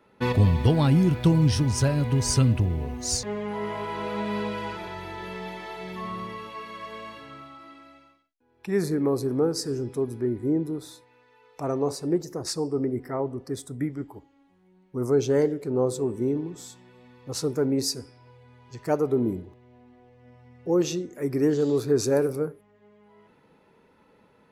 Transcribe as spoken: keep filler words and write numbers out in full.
com Dom Ayrton José dos Santos. Queridos irmãos e irmãs, sejam todos bem-vindos para a nossa meditação dominical do texto bíblico, o Evangelho que nós ouvimos na Santa Missa de cada domingo. Hoje a Igreja nos reserva